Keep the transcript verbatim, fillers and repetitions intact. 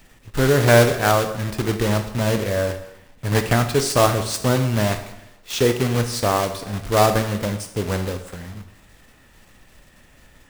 He put her head out into the damp night air, and the Countess saw her slim neck shaking with sobs and throbbing against the window frame.